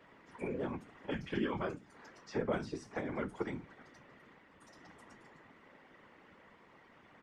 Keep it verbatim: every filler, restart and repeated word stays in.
운영, 엠피유만 재반 시스템을 코딩